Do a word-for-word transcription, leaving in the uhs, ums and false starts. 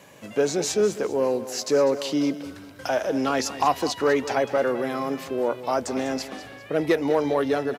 Businesses that will still keep a, a nice office-grade typewriter around for odds and ends, but I'm getting more and more younger